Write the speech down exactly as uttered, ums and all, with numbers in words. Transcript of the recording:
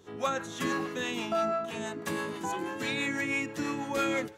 what you thinking. So reread the word